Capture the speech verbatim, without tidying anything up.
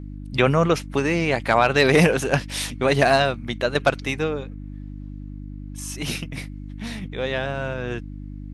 Yo no los pude acabar de ver, o sea, iba ya a mitad de partido. Sí, iba ya